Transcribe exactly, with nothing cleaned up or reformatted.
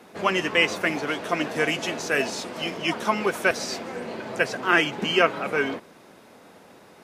One of the best things about coming to Regents is you, you come with this, this idea about